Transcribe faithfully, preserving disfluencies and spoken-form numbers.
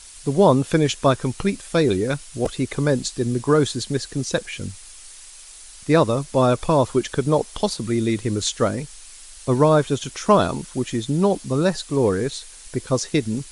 The one finished by complete failure what he commenced in the grossest misconception. The other, by a path which could not possibly lead him astray, arrived at a triumph which is not the less glorious because hidden